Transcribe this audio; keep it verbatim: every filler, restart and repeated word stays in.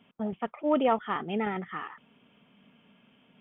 เอ่อสักครู่เดียวค่ะไม่นานค่ะ